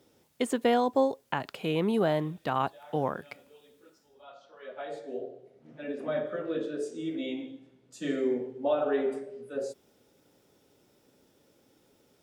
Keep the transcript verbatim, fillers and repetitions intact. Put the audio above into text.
is available at k m u n dot org. Principal of Astoria High School, and it is my privilege this evening to moderate this